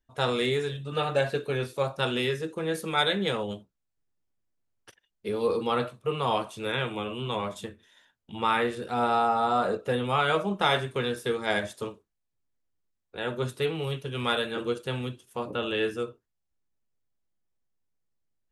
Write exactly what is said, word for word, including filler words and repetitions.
Fortaleza, do Nordeste eu conheço Fortaleza e conheço Maranhão. Eu, eu moro aqui pro norte, né? Eu moro no norte. Mas ah, eu tenho maior vontade de conhecer o resto. Né? Eu gostei muito de Maranhão, gostei muito de Fortaleza.